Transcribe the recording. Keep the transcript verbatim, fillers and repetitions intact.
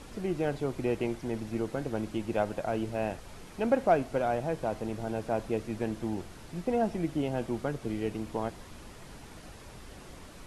सभी agent show की ratings में भी जीरो पॉइंट वन की गिरावट आई है। नंबर फाइव पर आया है साथ निभाना साथिया सीजन टू, जिसने हासिल किए हैं two point three rating point.